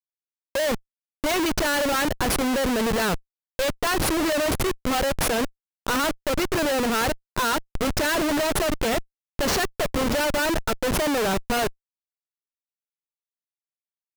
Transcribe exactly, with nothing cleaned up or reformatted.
हे विचारवान असुंदर महिला, एकटा सुव्यवस्थित घरक संग अहाँक पवित्र व्यवहार आ विचार हमरा सबके सशक्त, ऊर्जावान आ प्रसन्न राखत।